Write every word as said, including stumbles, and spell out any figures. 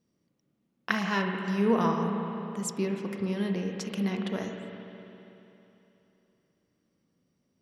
I have you all, this beautiful community, to connect with.